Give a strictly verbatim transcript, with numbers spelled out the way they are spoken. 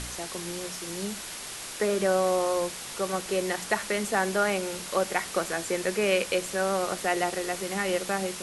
sea conmigo sin mí, pero como que no estás pensando en otras cosas. Siento que eso, o sea, las relaciones abiertas, eso